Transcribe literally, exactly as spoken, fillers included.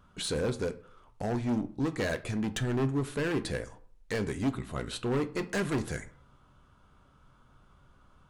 says that all you look at can be turned into a fairy tale, and that you can find a story in everything.